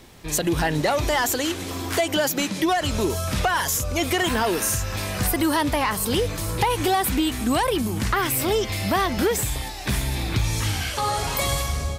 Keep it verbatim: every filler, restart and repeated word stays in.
Seduhan daun teh asli, Teh Gelas Big dua ribu. Pas, nyegerin haus. Seduhan teh asli, Teh Gelas Big dua ribu. Asli, bagus.